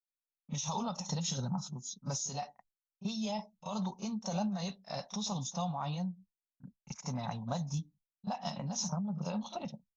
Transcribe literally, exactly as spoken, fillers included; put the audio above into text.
مش هقول ما بتحترفش غير مع فلوس، بس لا، هي برضو انت لما يبقى توصل لمستوى معين اجتماعي ومادي، لا الناس هتعاملك بطريقه مختلفه.